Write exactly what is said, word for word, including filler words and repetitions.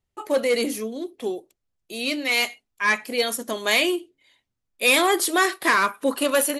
poder ir junto e, né, a criança também, ela desmarcar, porque vai ser